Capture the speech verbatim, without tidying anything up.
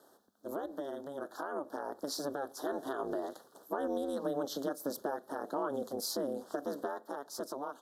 The red bag being a Chiropack, this is about a ten pound bag. Right immediately when she gets this backpack on, you can see that this backpack sits a lot